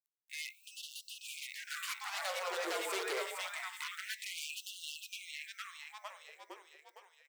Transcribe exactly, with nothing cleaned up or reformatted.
Crucifique.